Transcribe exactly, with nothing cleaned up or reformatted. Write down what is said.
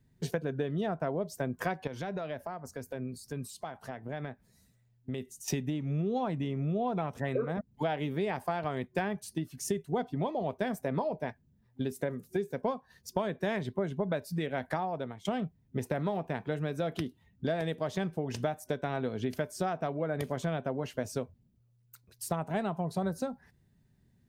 J'ai fait le demi à Ottawa, puis c'était une track que j'adorais faire parce que c'était une, c'était une super track, vraiment. Mais c'est des mois et des mois d'entraînement pour arriver à faire un temps que tu t'es fixé, toi. Puis moi, mon temps, c'était mon temps. C'était, c'était pas, c'est pas un temps, j'ai pas, j'ai pas battu des records de machin, mais c'était mon temps. Puis là, je me dis, OK, là, l'année prochaine, il faut que je batte ce temps-là. J'ai fait ça à Ottawa, l'année prochaine, à Ottawa, je fais ça. Puis tu t'entraînes en fonction de ça.